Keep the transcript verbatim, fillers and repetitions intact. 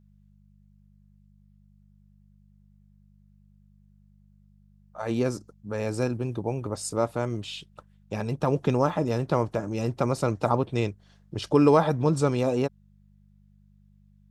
هي ز- هي زي البينج بونج، بس بقى فاهم مش يعني انت ممكن واحد، يعني انت ما بتاع يعني انت مثلا بتلعبوا اتنين، مش كل واحد ملزم